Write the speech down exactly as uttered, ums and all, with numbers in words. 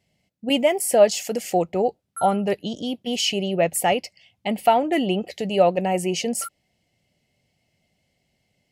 We then searched for the photo on the E E P Shiri website and found a link to the organization's